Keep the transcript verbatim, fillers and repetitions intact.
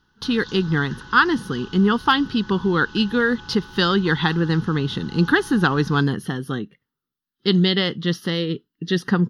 to your ignorance, honestly, and you'll find people who are eager to fill your head with information. And Chris is always one that says, like, admit it, just say, just come